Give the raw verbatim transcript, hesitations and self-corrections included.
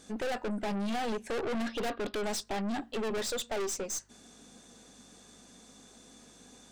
La compañía hizo una gira por toda España y diversos países.